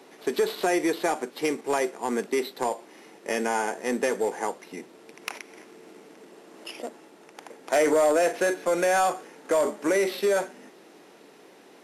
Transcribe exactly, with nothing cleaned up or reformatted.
So just save yourself a template on the desktop, and uh, and that will help you. Sure. Hey, well, that's it for now. God bless you.